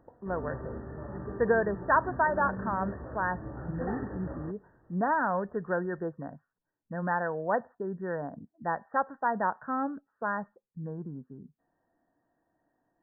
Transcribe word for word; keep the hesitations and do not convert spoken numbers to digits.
lowercase. So go to shopify.com slash made easy now to grow your business, no matter what stage you're in. That's shopify.com slash made easy.